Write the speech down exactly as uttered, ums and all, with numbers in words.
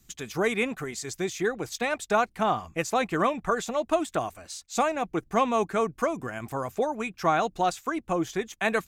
Postage rate increases this year with Stamps dot com. It's like your own personal post office. Sign up with promo code PROGRAM for a four-week trial plus free postage and a